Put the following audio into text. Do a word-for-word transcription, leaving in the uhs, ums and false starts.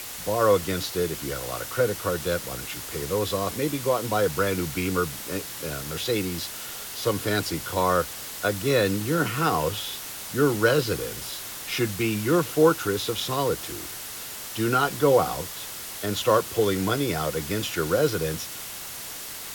borrow against it. If you have a lot of credit card debt, why don't you pay those off? Maybe go out and buy a brand new Beamer, uh, Mercedes, some fancy car. Again, your house, your residence, should be your fortress of solitude. Do not go out and start pulling money out against your residence